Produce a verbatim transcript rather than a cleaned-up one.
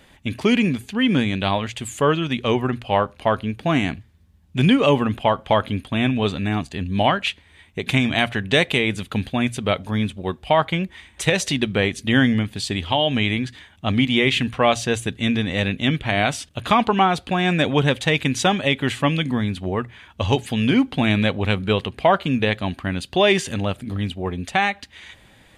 including the three million dollars to further the Overton Park parking plan. The new Overton Park parking plan was announced in March. It came after decades of complaints about Greensboard parking, testy debates during Memphis City Hall meetings, a mediation process that ended at an impasse, a compromise plan that would have taken some acres from the Greensboard, a hopeful new plan that would have built a parking deck on Prentice Place and left the Greensboard intact,